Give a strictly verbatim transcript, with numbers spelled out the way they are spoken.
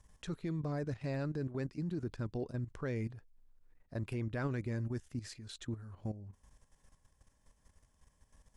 took him by the hand and went into the temple and prayed, and came down again with Theseus to her home.